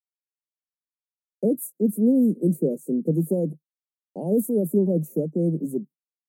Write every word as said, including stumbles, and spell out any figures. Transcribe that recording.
It's it's really interesting, because it's like, honestly, I feel like Shrek Game is a